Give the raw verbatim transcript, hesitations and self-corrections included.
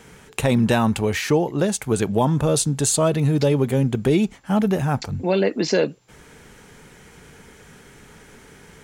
came down to a short list? Was it one person deciding who they were going to be? How did it happen? Well, it was a